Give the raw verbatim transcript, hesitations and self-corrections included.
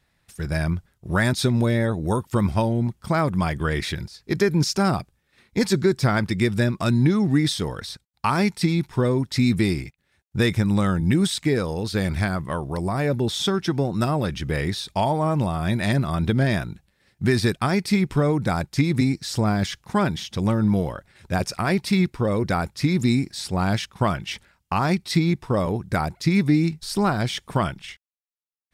For them, ransomware, work from home, cloud migrations. It didn't stop. It's a good time to give them a new resource, I T Pro T V. They can learn new skills and have a reliable, searchable knowledge base, all online and on demand. Visit itpro.tv slash crunch to learn more. That's itpro.tv slash crunch. itpro.tv slash crunch.